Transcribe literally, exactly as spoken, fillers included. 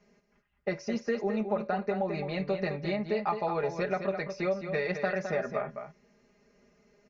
Existe un importante movimiento tendiente a favorecer la protección de esta reserva.